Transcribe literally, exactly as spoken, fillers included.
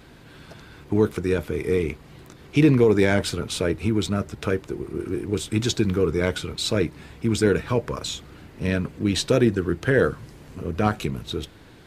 who worked for the F A A. He didn't go to the accident site. He was not the type that it was. He just didn't go to the accident site. He was there to help us, and we studied the repair uh, documents.